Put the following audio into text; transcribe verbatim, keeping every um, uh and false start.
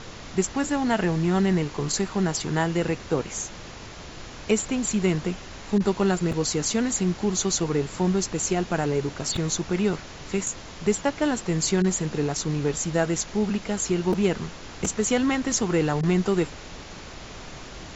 después de una reunión en el Consejo Nacional de Rectores. Este incidente, junto con las negociaciones en curso sobre el Fondo Especial para la Educación Superior, F E S, destaca las tensiones entre las universidades públicas y el gobierno, especialmente sobre el aumento de